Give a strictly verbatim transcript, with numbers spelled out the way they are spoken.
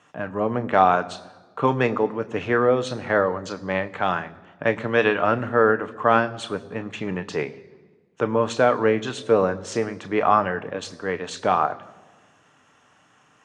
and Roman gods commingled with the heroes and heroines of mankind and committed unheard of crimes with impunity, the most outrageous villain seeming to be honored as the greatest god.